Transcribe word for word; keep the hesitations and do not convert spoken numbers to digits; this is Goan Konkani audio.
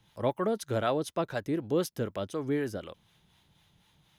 रोकडोच घरा वचपाखातीर बस धरपाचो वेळ जालो.